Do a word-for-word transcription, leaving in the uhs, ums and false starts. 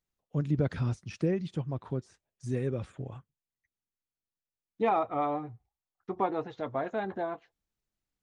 Und lieber Carsten, stell dich doch mal kurz selber vor. Ja, äh, super, dass ich dabei sein darf.